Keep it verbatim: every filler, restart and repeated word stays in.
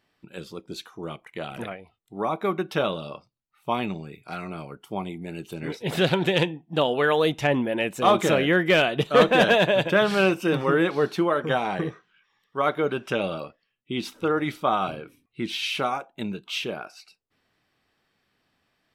as like this corrupt guy. Right. Rocco Ditello. Finally, I don't know, we're twenty minutes in or something. No, we're only ten minutes in, okay. So you're good. Okay, ten minutes in, we're in, we're to our guy, Rocco Ditello. He's thirty-five. He's shot in the chest.